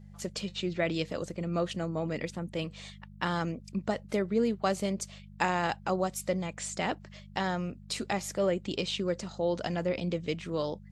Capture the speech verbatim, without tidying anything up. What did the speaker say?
of tissues ready if it was like an emotional moment or something. Um, but there really wasn't uh, a what's the next step um, to escalate the issue or to hold another individual